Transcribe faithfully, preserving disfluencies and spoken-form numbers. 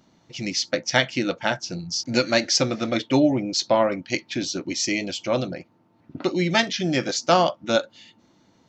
making these spectacular patterns that make some of the most awe-inspiring pictures that we see in astronomy. But we mentioned near the start that